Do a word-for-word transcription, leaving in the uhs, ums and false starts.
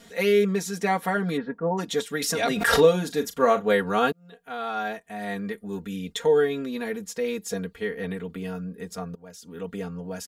a Missus Doubtfire musical. It just recently yep. closed its Broadway run, uh, and it will be touring the United States and appear. And it'll be on. It's on the west. It'll be on the West